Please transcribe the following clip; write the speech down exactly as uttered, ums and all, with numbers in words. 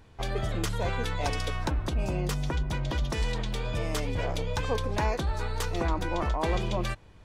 fifteen seconds, added the pecans and uh, coconut, and I'm going, all I'm going to